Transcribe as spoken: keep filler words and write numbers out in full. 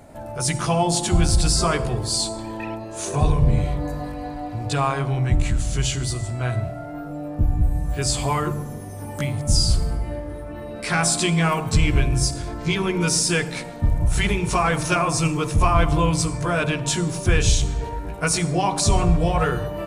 as he calls to his disciples, "Follow me, and I will make you fishers of men." His heart beats, casting out demons, healing the sick, feeding five thousand with five loaves of bread and two fish, as he walks on water,